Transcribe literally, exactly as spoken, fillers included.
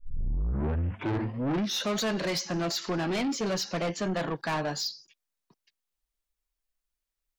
Sols en resten els fonaments i les parets enderrocades.